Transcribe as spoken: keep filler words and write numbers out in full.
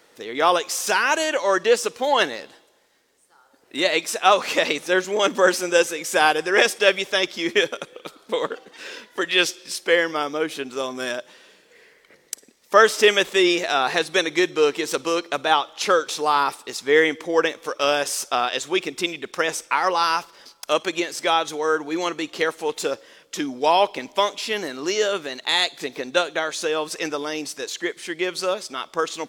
Are y'all excited or disappointed? Yeah, ex- okay, there's one person that's excited. The rest of you, thank you for, for just sparing my emotions on that. First Timothy uh, has been a good book. It's a book about church life. It's very important for us uh, as we continue to press our life up against God's word. We want to be careful to, to walk and function and live and act and conduct ourselves in the lanes that Scripture gives us, not personal